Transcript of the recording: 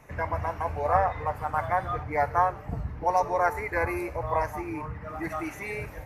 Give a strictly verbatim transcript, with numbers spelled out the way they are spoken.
Kecamatan Tambora melaksanakan kegiatan kolaborasi dari operasi justisi